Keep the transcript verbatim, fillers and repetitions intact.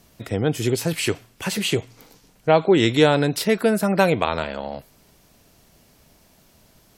되면 주식을 사십시오, 파십시오 라고 얘기하는 책은 상당히 많아요.